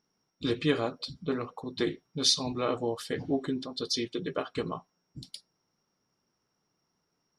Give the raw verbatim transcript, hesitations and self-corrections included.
Les pirates, de leur côté, ne semblent avoir fait aucune tentative de débarquement.